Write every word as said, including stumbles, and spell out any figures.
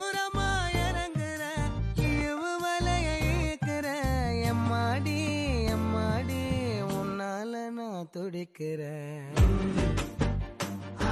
துடிக்கிற